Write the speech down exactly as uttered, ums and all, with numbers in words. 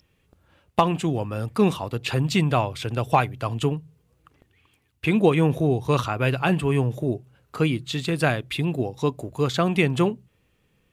帮助我们更好地沉浸到神的话语当中。苹果用户和海外的安卓用户可以直接在苹果和谷歌商店中